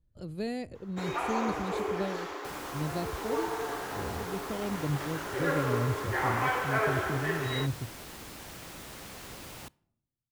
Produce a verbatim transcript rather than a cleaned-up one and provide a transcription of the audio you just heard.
ומאצים את מה שכבר נבט קודם. בעיקרון גם זאת זה הרעיון שאנחנו מכירים,